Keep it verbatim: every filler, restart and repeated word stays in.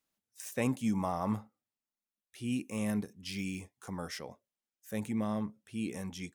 Thank you, Mom, P and G commercial. Thank you, Mom, P and G